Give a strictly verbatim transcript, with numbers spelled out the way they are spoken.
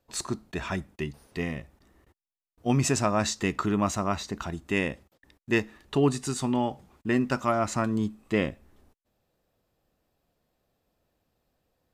作って入っていって、お店探して車探して借りて、で当日そのレンタカー屋さんに行って